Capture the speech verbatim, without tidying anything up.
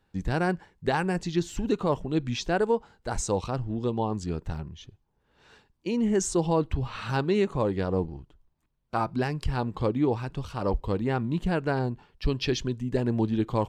دیترن، در نتیجه سود کارخونه بیشتره و دست آخر حقوق ما هم زیادتر میشه. این حس و حال تو همه کارگرا بود. قبلا کمکاری و حتی خرابکاری هم میکردن، چون چشم دیدن مدیر کارخونه